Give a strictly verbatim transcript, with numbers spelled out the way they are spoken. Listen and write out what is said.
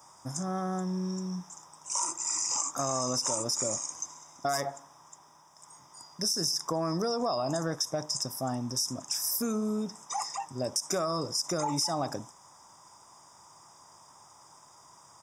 Um. Oh, let's go. Let's go. All right. This is going really well. I never expected to find this much food. Let's go. Let's go. You sound like a